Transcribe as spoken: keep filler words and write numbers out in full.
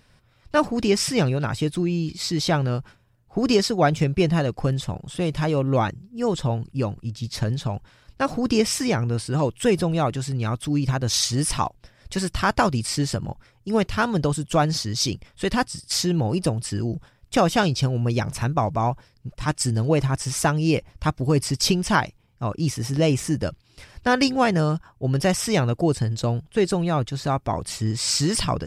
那蝴蝶饲养有哪些注意事项呢？蝴蝶是完全变态的昆虫，所以它有卵、幼虫、蛹以及成虫。那蝴蝶饲养的时候，最重要就是你要注意它的食草，就是它到底吃什么，因为它们都是专食性，所以它只吃某一种植物。就好像以前我们养蚕宝宝，它只能喂它吃桑叶，它不会吃青菜哦，意思是类似的。那另外呢，我们在饲养的过程中，最重要就是要保持食草的